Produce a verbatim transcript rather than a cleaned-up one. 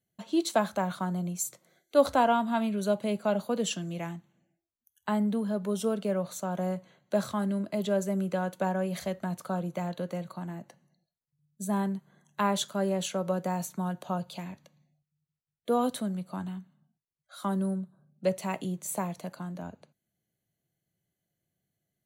هیچ وقت در خانه نیست. دخترام همین روزا پی کار خودشون میرن. اندوه بزرگ رخساره به خانم اجازه میداد برای خدمتکاری درد و دل کند. زن اشکهایش را با دستمال پاک کرد. دعاتون میکنم. خانم به تایید سر تکان داد.